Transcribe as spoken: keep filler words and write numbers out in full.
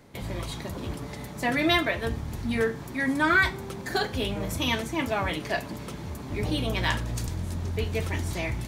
Finish cooking. So remember, the you're you're not cooking this ham. This ham's already cooked. You're heating it up. Big difference there.